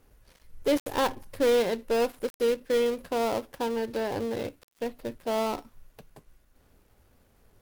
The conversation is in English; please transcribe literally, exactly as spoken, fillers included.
This act created both the Supreme Court of Canada and the Exchequer Court.